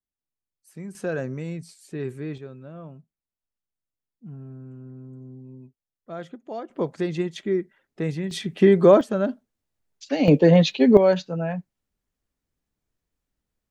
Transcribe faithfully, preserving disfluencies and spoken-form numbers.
Sinceramente, cerveja ou não, hum, acho que pode, pô, porque tem gente que tem gente que gosta, né? Sim, tem gente que gosta, né?